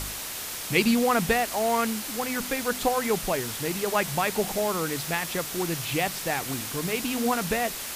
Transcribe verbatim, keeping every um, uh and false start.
Maybe you want to bet on one of your favorite Tar Heel players. Maybe you like Michael Carter in his matchup for the Jets that week. Or maybe you want to bet